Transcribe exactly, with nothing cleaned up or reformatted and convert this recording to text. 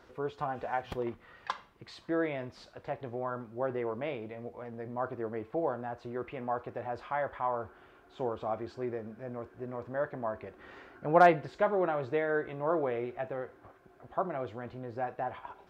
First time to actually experience a Technivorm where they were made and, and the market they were made for, and that's a European market that has higher power source, obviously, than, than North, the North American market. And what I discovered when I was there in Norway at the apartment I was renting is that that